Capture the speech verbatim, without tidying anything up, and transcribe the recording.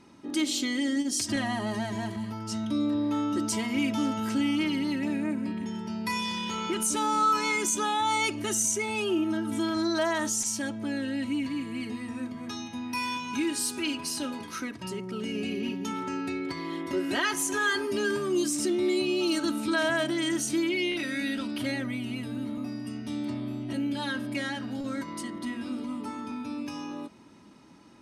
Dishes stacked, the table cleared. It's always like the scene of the Last Supper here. You speak so cryptically, but that's not news to me. The flood is here, it'll carry you, and I've got work to do.